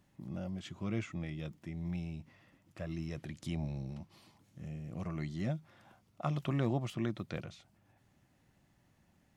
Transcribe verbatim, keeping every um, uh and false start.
να με συγχωρέσουν για τη μη καλή ιατρική μου ε, ορολογία, αλλά το λέω εγώ όπως το λέει το τέρας.